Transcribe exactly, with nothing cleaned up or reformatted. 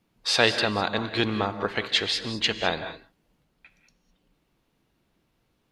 Saitama and Gunma Prefectures in Japan.